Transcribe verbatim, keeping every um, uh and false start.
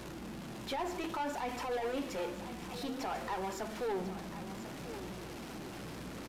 Just because I tolerated, he thought I was a fool.